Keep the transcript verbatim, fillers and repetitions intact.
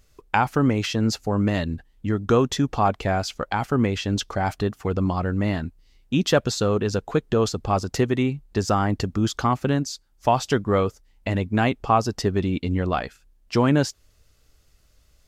Affirmations for Men, your go-to podcast for affirmations crafted for the modern man. Each episode is a quick dose of positivity designed to boost confidence, foster growth, and ignite positivity in your life. Join us